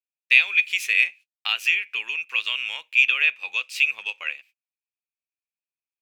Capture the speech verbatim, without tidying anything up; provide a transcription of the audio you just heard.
তেওঁ লিখিছে, আজিৰ তৰুণ প্ৰজন্ম কিদৰে ভগত সিং হ'ব পাৰে।